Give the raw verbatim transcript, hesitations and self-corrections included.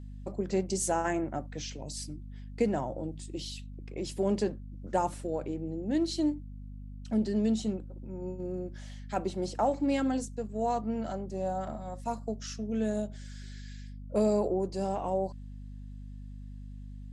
Fakultät Design abgeschlossen. Genau, und ich, ich wohnte davor eben in München. Und in München mh, habe ich mich auch mehrmals beworben an der äh, Fachhochschule äh, oder auch